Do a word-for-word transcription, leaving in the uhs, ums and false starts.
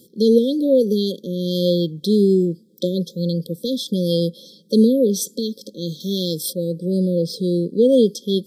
The longer that I do dog training professionally, the more respect I have for groomers who really take